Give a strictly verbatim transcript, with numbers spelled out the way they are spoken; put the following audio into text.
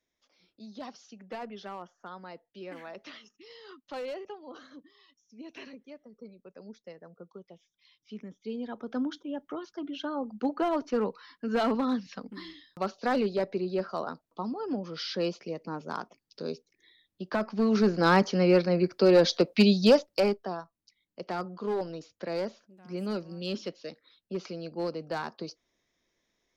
И я всегда бежала самая первая. То есть, поэтому Света-ракета — это не потому, что я там какой-то фитнес-тренер, а потому что я просто бежала к бухгалтеру за авансом. В Австралию я переехала, по-моему, уже шесть лет назад. То есть, и как вы уже знаете, наверное, Виктория, что переезд — это, это огромный стресс, да, длиной в месяцы, если не годы, да. То есть